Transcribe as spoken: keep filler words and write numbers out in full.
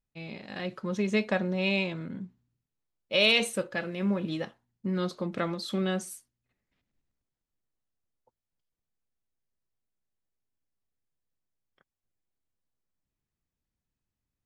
eh, ay, ¿cómo se dice? Carne, mm, eso, carne molida. Nos compramos unas,